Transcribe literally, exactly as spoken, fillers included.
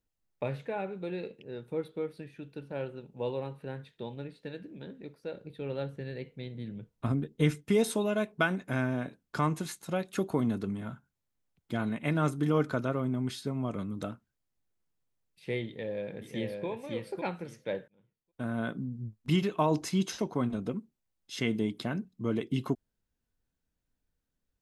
Başka abi böyle e, first person shooter tarzı Valorant falan çıktı. Onları hiç denedin mi? Yoksa hiç oralar senin ekmeğin değil mi? Abi F P S olarak ben e, Counter Strike çok oynadım ya. Yani en az bir LoL kadar oynamışlığım var onu da. Şey e, C S G O mu yoksa Counter Strike mi? E, bir nokta altıyı çok oynadım şeydeyken böyle ilk